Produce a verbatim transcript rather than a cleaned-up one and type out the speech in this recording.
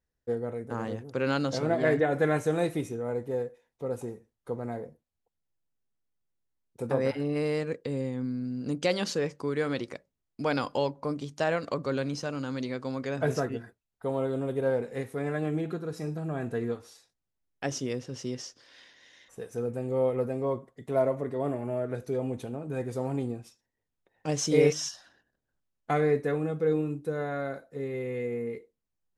Sí, correcto, Ah, ya. correcto. Pero no, no Es una, eh, sabía. ya, te lancé una difícil, ¿vale? Que, pero sí, Copenhague. Te A toca. ver, em, ¿en qué año se descubrió América? Bueno, o conquistaron o colonizaron América, como quieras Exacto, decir. como lo que uno lo quiere ver. Eh, fue en el año mil cuatrocientos noventa y dos. Así es, así es. Sí, eso lo tengo, lo tengo claro porque, bueno, uno lo estudia mucho, ¿no? Desde que somos niños. Así Eh, es. a ver, te hago una pregunta. eh,